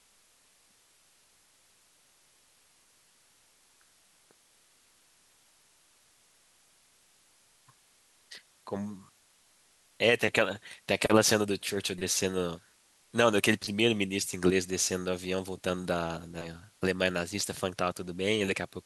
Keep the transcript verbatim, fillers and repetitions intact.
Como... É, tem aquela, tem aquela cena do Churchill descendo. Não, daquele primeiro-ministro inglês descendo do avião, voltando da, da Alemanha nazista, falando que tava tudo bem, e daqui a pouco